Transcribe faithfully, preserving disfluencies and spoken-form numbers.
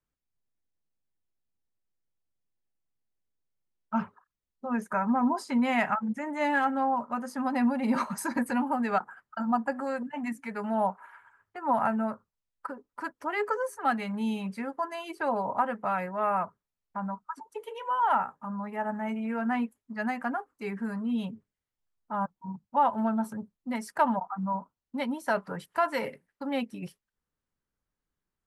あ、そうですか。まあ、もしね、あの、全然、あの、私もね、無理にお勧めするものでは、あの、全くないんですけども、でも、あの、く、く、取り崩すまでにじゅうごねん以上ある場合は、あの、個人的には、あの、やらない理由はないんじゃないかなっていうふうに、あの、は思いますね。しかも、あの、ね、ニーサと非課税、含み益